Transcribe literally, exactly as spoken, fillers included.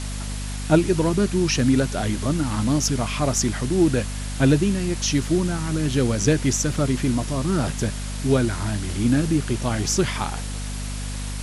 الإضرابات شملت أيضا عناصر حرس الحدود الذين يكشفون على جوازات السفر في المطارات والعاملين بقطاع الصحة.